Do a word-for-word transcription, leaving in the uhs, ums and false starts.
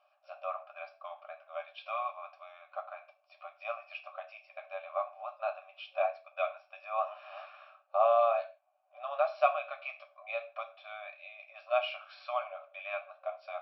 задором подростковым про это говорит, что вот вы какая-то, типа, делаете, что хотите и так далее, вам вот надо мечтать, куда на стадион. А, ну, у нас самые какие-то, я под, из наших сольных билетных концертов